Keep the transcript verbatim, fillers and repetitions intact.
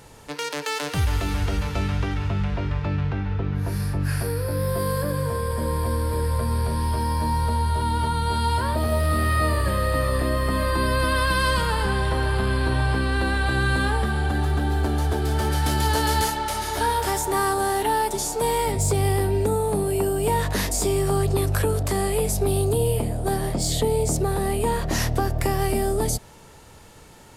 Изменилась жизнь моя, покаялась.